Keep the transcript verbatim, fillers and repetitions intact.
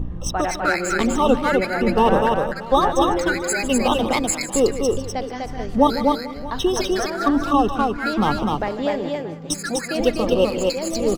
On how to predict battle. One, two, giving benefit. Good. One, one, choose, choose, untype, map, map. Different.